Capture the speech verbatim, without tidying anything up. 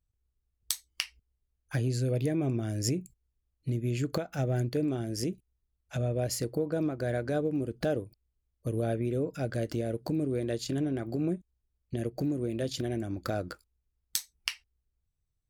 Ah'eizooba ry'amamanzi nibaijuka abantu emanzi ababaase kwoga amagara gaabo omu rutaro orwabiireho ahagati ya rukumi rwenda kinaana na gumwe na rukumi rwenda kinaana na mukaaga.